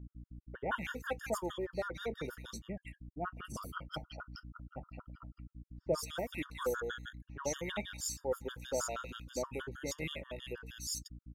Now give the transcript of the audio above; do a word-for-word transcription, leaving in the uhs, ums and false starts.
So thank you for joining us for this uh, number of game and this